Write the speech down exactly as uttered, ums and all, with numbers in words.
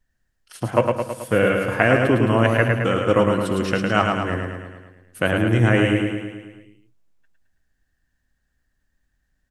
في ح- في في حياته ان هو يحب بيراميدز ويشجعهم يعني. فاهمني؟ هي